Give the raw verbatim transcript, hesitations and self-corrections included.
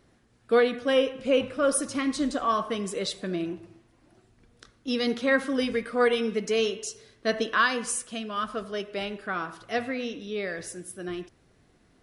Gordy play, paid close attention to all things Ishpeming, even carefully recording the date that the ice came off of Lake Bancroft every year since the nineteenth.